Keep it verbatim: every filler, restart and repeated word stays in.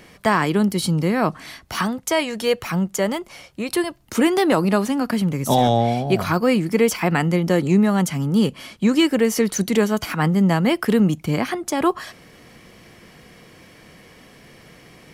있다 이런 뜻인데요. 방자 유기의 방자는 일종의 브랜드명이라고 생각하시면 되겠어요. 어. 이 과거에 유기를 잘 만들던 유명한 장인이 유기 그릇을 두드려서 다 만든 다음에 그릇 밑에 한자로